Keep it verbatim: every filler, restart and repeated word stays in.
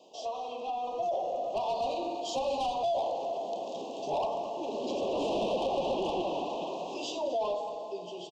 Sainamo, 나는 Sainamo. What? Is your wife interested?